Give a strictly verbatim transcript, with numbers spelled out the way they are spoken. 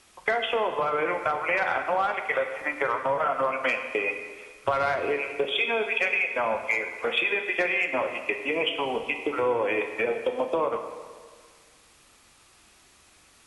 En caso va a haber una oblea anual que la tienen que renovar anualmente. Para el vecino de Villarino, que reside en Villarino y que tiene su título eh, de automotor